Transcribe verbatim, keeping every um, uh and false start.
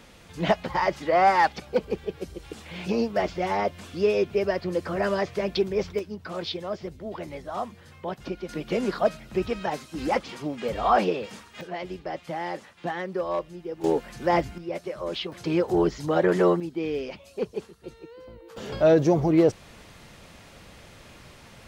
پس رفت. این وسط یه عده بتونه کارم هستن که مثل این کارشناس بوق نظام با تته پته میخواد بگه وضعیت رو به راهه، ولی بدتر بند آب میده و وضعیت آشفته عظما رو لو میده. جمهوری